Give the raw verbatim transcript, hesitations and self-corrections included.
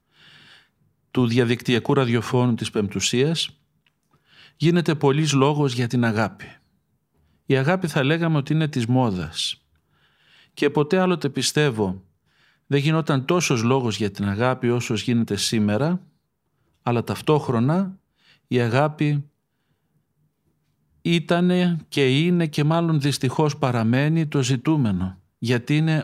του διαδικτυακού ραδιοφώνου της Πεμπτουσίας γίνεται πολύς λόγος για την αγάπη. Η αγάπη θα λέγαμε ότι είναι της μόδας. Και ποτέ άλλοτε πιστεύω δεν γινόταν τόσος λόγος για την αγάπη όσος γίνεται σήμερα, αλλά ταυτόχρονα η αγάπη ήτανε και είναι και μάλλον δυστυχώς παραμένει το ζητούμενο, γιατί είναι